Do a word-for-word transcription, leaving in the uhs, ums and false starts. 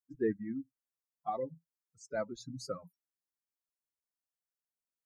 his debut, Otto established himself